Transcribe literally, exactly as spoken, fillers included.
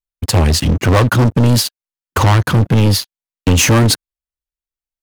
advertising. Drug companies, car companies, insurance